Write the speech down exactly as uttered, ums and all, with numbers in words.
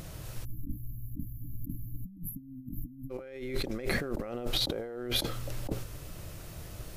The way you can make her run upstairs.